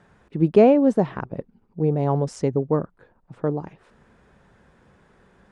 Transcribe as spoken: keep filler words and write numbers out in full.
To be gay was the habit, we may almost say the work, of her life.